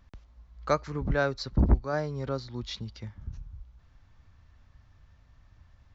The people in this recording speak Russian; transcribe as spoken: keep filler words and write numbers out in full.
как влюбляются попугаи неразлучники